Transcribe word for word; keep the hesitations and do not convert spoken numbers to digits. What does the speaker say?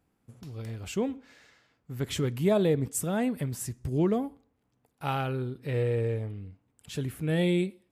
רשום, וכשהוא הגיע למצרים, הם סיפרו לו על, שלפני